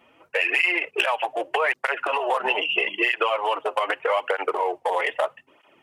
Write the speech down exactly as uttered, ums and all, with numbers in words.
pe zi, le-au făcut băi, crezi că nu vor nimic. Ei doar vor să facă ceva pentru comunitate.